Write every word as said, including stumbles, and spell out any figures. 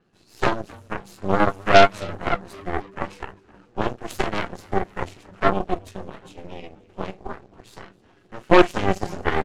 One percent atmospheric pressure. one percent atmospheric pressure. Probably too much. You need zero point one percent. Unfortunately, this is a very